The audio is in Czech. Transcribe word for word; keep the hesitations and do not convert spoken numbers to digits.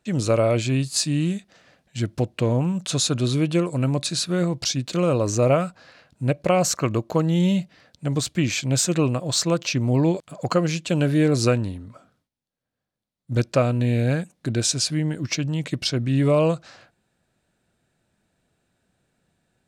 Tím zarážející, že potom, co se dozvěděl o nemoci svého přítele Lazara, nepráskl do koní, nebo spíš nesedl na osla či mulu a okamžitě nevyjel za ním. Betánie, kde se svými učedníky přebýval,